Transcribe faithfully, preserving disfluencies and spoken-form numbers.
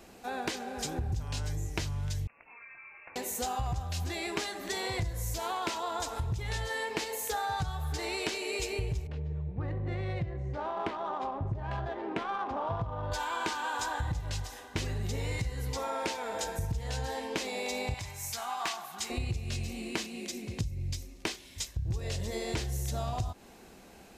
Softly with this song, killing me softly with this song, telling my whole life with his words, killing me softly with his song.